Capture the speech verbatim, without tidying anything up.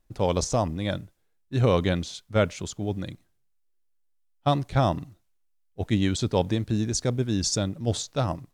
fundamentala sanningen i högerns världsåskådning. Han kan, och i ljuset av de empiriska bevisen måste han